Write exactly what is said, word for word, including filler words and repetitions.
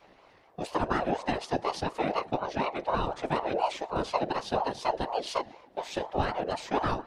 Os trabalhos desta terça-feira com a Joane Brown tiveram início com a celebração da Santa Missa no Santuário Nacional.